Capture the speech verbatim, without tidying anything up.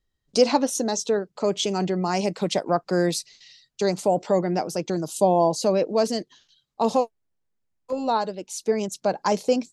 did have a semester coaching under my head coach at Rutgers during fall program. That was like during the fall. So it wasn't a whole, whole lot of experience, but I think